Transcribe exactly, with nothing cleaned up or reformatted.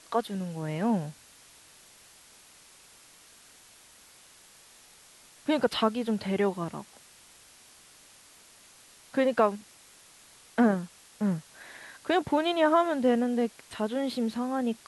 깎아주는 거예요. 그러니까 자기 좀 데려가라고. 그러니까 응, 응. 그냥 본인이 하면 되는데 자존심 상하니까